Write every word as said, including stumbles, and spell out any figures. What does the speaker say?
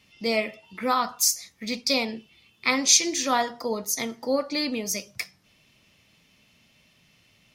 Their grots retain ancient royal courts and courtly music.